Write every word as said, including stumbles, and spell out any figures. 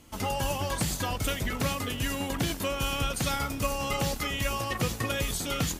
I'll take you around the universe and all the other places.